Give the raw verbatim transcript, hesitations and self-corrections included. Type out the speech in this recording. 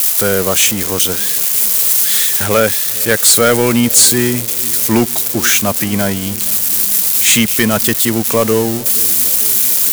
v té vaší hoře. Hle, jak svévolníci luk už napínají, šípy na tětivu kladou,